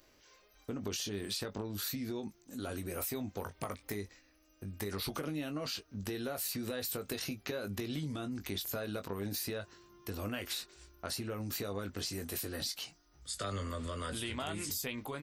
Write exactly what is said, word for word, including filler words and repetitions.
bueno, pues eh, se ha producido la liberación por parte de los ucranianos de la ciudad estratégica de Liman, que está en la provincia de Donetsk. Así lo anunciaba el presidente Zelensky. Liman se encuentra